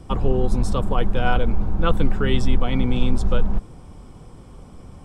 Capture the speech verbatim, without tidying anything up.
holes and stuff like that, and nothing crazy by any means, but